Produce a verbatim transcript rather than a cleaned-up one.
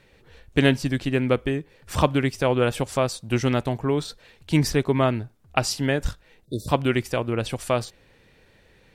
Penalty de Kylian Mbappé, frappe de l'extérieur de la surface de Jonathan Klaus, Kingsley Coman à six mètres, et frappe de l'extérieur de la surface.